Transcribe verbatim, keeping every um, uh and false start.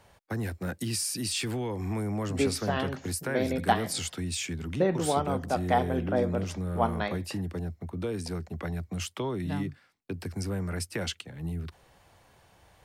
Понятно. Из, из чего мы можем сейчас с вами только представить, догадаться, что есть еще и другие курсы, да, где людям нужно пойти непонятно куда и сделать непонятно что, да. И это так называемые растяжки. Они вот